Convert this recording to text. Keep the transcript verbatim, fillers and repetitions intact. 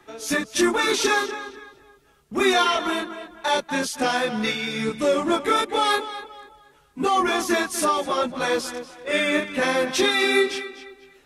situation we are in at this time, neither a good one, nor is it someone blessed. It can change